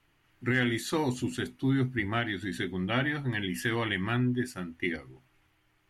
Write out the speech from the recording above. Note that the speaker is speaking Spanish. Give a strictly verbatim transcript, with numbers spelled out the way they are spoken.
Realizó sus estudios primarios y secundarios en el Liceo Alemán de Santiago.